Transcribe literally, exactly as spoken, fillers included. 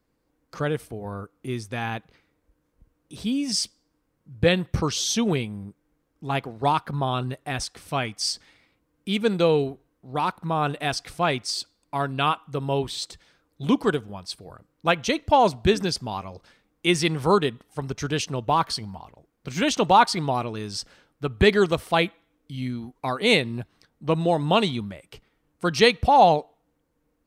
credit for is that he's been pursuing like Rahman-esque fights, even though Rahman-esque fights are not the most lucrative ones for him. Like Jake Paul's business model is inverted from the traditional boxing model. The traditional boxing model is the bigger the fight you are in, the more money you make. For Jake Paul,